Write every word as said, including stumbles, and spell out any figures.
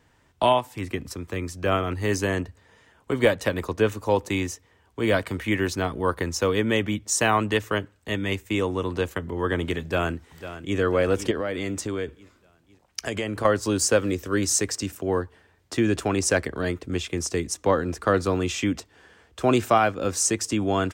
off. He's getting some things done on his end. We've got technical difficulties. We got computers not working. So it may be sound different. It may feel a little different, but we're going to get it done. done. Either way, let's get right into it. Again, Cards lose seventy-three sixty-four to the twenty-second ranked Michigan State Spartans. Cards only shoot twenty-five of sixty-one